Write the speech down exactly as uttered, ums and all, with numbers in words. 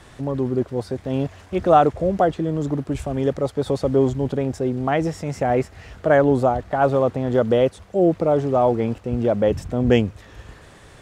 uma dúvida que você tenha. E claro, compartilhe nos grupos de família para as pessoas saberem os nutrientes aí mais essenciais para ela usar caso ela tenha diabetes ou para ajudar alguém que tem diabetes também.